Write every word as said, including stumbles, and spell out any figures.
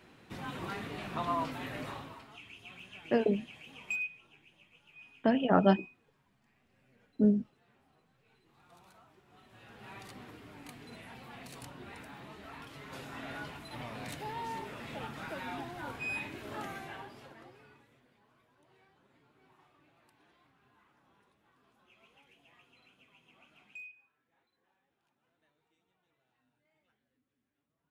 Ừ, tớ hiểu rồi. Ừ.